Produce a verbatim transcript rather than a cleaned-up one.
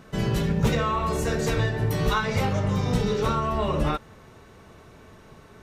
Udělal jsem semen a jako tu řval.